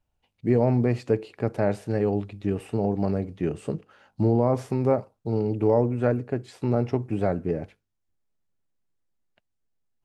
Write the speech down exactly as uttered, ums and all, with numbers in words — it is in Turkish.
Bir on beş dakika tersine yol gidiyorsun, ormana gidiyorsun. Muğla aslında ım, doğal güzellik açısından çok güzel bir yer.